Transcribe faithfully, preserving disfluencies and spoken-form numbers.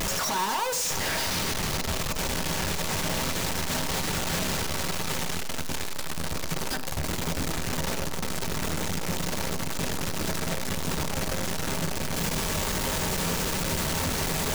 class.